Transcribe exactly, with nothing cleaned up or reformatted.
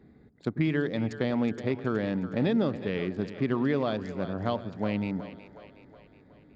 So Peter and his family take her in, and in those days, as Peter realizes that her health is waning,